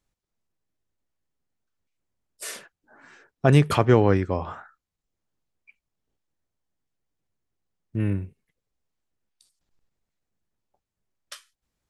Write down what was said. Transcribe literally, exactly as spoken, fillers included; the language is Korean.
아니, 가벼워, 이거. 음.